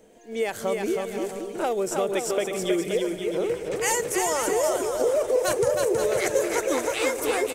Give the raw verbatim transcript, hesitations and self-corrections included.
Mia Khami, I was not expecting you here. Antoine!